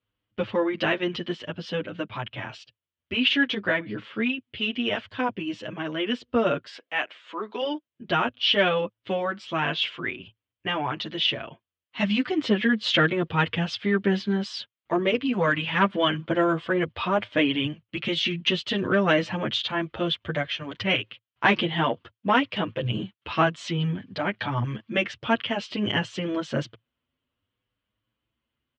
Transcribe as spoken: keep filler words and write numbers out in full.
Before we dive into this episode of the podcast, be sure to grab your free P D F copies of my latest books at frugal.show forward slash free. Now on to the show. Have you considered starting a podcast for your business? Or maybe you already have one but are afraid of pod fading because you just didn't realize how much time post-production would take. I can help. My company, podseam dot com, makes podcasting as seamless as